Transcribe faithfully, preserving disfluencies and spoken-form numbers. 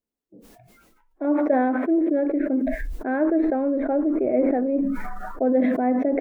Auf der A fünfundneunzig von Basel stauen sich häufig die L K W vor der Schweizer